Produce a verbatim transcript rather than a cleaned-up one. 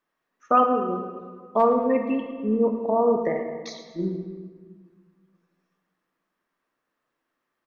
Probably already knew all that.